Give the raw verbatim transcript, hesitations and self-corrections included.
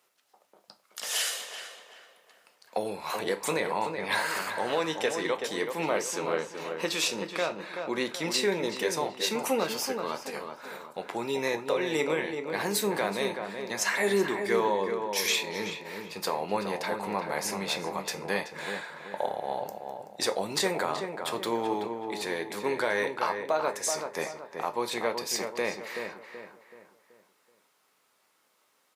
오, 예쁘네요. 예쁘네요. 어머니께서 이렇게 예쁜 말씀을 해주시니까 우리 김치윤님께서 심쿵하셨을 것 같아요. 어, 본인의 떨림을 한순간에 그냥 사르르 녹여주신 진짜 어머니의 달콤한 말씀이신 것 같은데, 어, 이제 언젠가 저도 이제 누군가의 아빠가 됐을 때, 아버지가 됐을 때